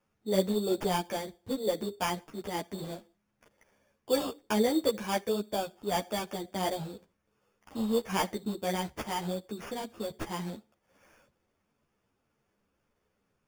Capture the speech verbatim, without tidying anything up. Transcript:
नदी में जाकर फिर नदी पार की जाती है। कोई अनंत घाटों तक यात्रा करता रहे कि ये घाट भी बड़ा अच्छा है, दूसरा भी अच्छा है।